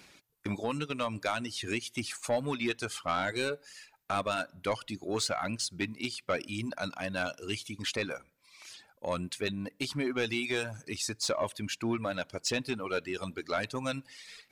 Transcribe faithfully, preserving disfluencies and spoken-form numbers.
im Grunde genommen gar nicht richtig formulierte Frage, aber doch die große Angst, bin ich bei Ihnen an einer richtigen Stelle? Und wenn ich mir überlege, ich sitze auf dem Stuhl meiner Patientin oder deren Begleitungen,